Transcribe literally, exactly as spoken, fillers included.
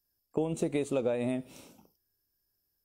कौन से केस लगाए हैं?